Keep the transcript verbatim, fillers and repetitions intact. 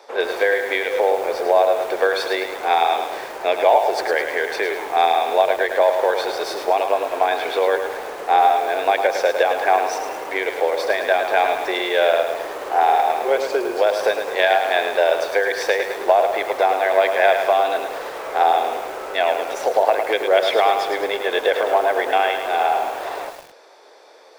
It's very beautiful. There's a lot of diversity. Um, uh, golf is great here too. Um, a lot of great golf courses. This is one of them, the Mines Resort. Um, and like I said, downtown's beautiful. We're staying downtown at the uh, um, Weston. Weston, yeah, and uh, it's very safe. A lot of people down there like to have fun, and um, you know, there's a lot of good restaurants. We've been eating at a different one every night. Uh,